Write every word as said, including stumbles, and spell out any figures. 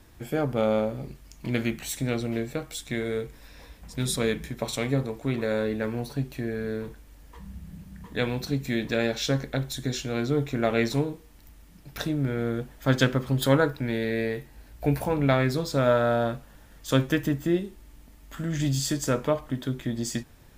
le faire, bah, il avait plus qu'une raison de le faire, parce que sinon ça aurait pu partir en guerre. Donc oui, il a, il a montré que il a montré que derrière chaque acte se cache une raison, et que la raison prime, euh, enfin je dirais pas prime sur l'acte, mais comprendre la raison, ça, ça aurait peut-être été plus judicieux de sa part plutôt que d'essayer